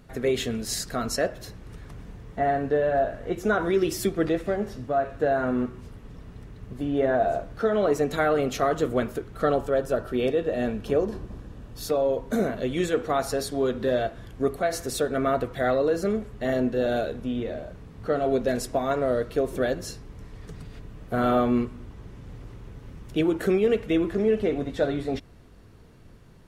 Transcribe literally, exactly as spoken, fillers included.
activations concept. And uh, it's not really super different, but um, the uh, kernel is entirely in charge of when th kernel threads are created and killed. So a user process would uh, request a certain amount of parallelism, and uh, the uh, kernel would then spawn or kill threads. Um, it would communicate. They would communicate with each other using